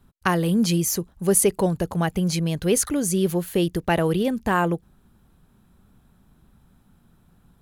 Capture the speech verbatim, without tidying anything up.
Além disso, você conta com atendimento exclusivo feito para orientá-lo